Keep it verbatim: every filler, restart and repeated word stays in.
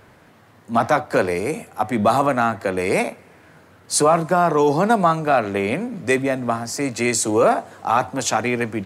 මතක් කළේ අපි භාවනා කළේ ස්වර්ගාරෝහණ මංගල්‍යයෙන් දෙවියන් වහන්සේ ජේසුව ආත්ම ශරීර